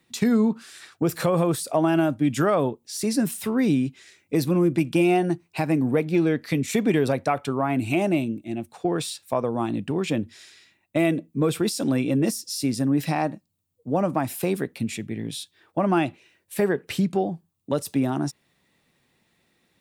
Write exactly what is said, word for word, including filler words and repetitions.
Two, with co-host Alana Boudreau, season three is when we began having regular contributors like Doctor Ryan Hanning and, of course, Father Ryan Adorjan. And most recently, in this season, we've had one of my favorite contributors, one of my favorite people, let's be honest.